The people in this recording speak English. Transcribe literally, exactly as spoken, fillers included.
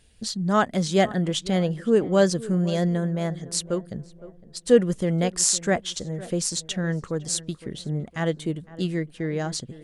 not as yet understanding who it was of whom the unknown man had spoken, stood with their necks stretched and their faces turned toward the speakers in an attitude of eager curiosity.